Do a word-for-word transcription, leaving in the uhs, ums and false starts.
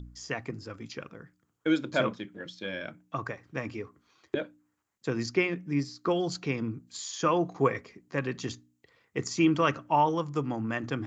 seconds of each other. It was the penalty so, first. Yeah, yeah. Okay, thank you. Yep. So these game, these goals came so quick that it just, it seemed like all of the momentum